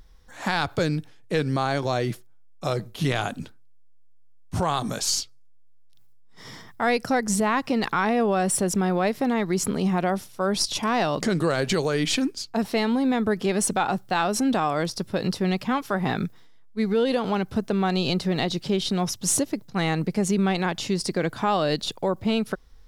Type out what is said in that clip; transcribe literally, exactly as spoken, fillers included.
happen in my life again. Promise. All right, Clark. Zach in Iowa says, my wife and I recently had our first child. Congratulations. A family member gave us about one thousand dollars to put into an account for him. We really don't want to put the money into an educational specific plan because he might not choose to go to college or paying for